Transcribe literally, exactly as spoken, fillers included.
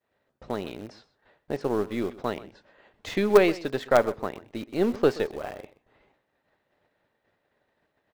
planes. Nice little review of planes. Two ways to describe a plane. The implicit way